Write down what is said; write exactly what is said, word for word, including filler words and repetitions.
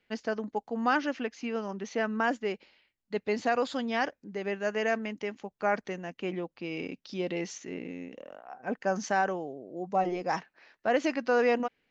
estado un poco más reflexivo, donde sea más de, de pensar o soñar, de verdaderamente enfocarte en aquello que quieres eh, alcanzar o, o va a llegar. Parece que todavía no